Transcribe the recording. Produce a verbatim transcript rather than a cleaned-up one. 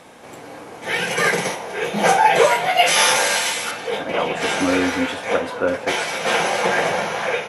It all just moves and just plays perfect.